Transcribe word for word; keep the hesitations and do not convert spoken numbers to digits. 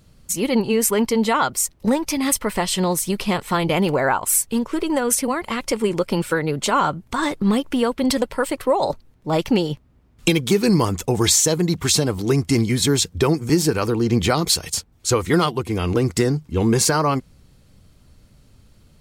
you didn't use LinkedIn Jobs. LinkedIn has professionals you can't find anywhere else, including those who aren't actively looking for a new job, but might be open to the perfect role, like me. In a given month, over seventy percent of LinkedIn users don't visit other leading job sites. So if you're not looking on LinkedIn, you'll miss out on...